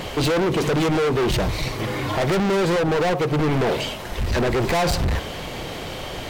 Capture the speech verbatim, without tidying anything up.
I gent que estaria molt deixat. Aquest no és el model que tenim molts. En aquest cas,